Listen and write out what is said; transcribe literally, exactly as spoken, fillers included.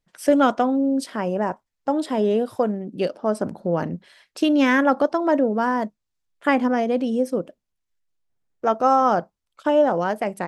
ซึ่งเราต้องใช้แบบต้องใช้คนเยอะพอสมควรทีเนี้ยเราก็ต้องมาดูว่าใครทำอะไรได้ดีที่สุดแล้วก็ค่อยแบบว่าแจกจ่าย